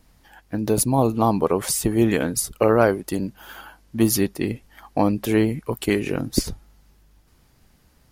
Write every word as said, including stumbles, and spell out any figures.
And a small number of civilians arrived in Bizerte on three occasions.